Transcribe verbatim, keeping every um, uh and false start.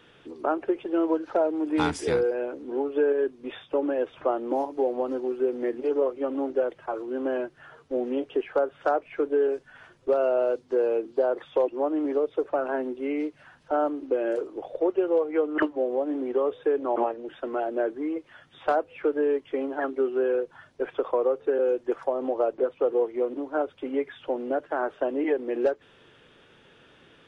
همونطور که جناب عالی فرمودید روز بیستم اسفند ماه به عنوان روز ملی راهیان در تقویم عمومی کشور ثبت شده و در سازمان میراث فرهنگی هم خود راهیان به عنوان میراث ناملموس معنوی ثبت شده که این هم جزء افتخارات دفاع مقدس و راهیان هست که یک سنت حسنه ملت